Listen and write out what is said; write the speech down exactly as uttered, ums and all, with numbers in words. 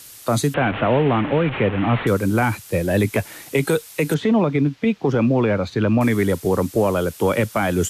sitä, että ollaan oikeiden asioiden lähteellä. Eli eikö, eikö sinullakin nyt pikkusen muljera sille moniviljapuuron puolelle tuo epäilys